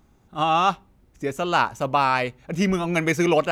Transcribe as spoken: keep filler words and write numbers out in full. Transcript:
อ๋อเสียสละสบายทีมึงเอาเงินไปซื้อรถอะ